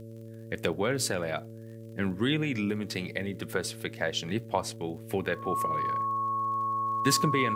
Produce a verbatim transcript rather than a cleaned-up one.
if they were to sell out, and really limiting any diversification if possible for their portfolio. This can be an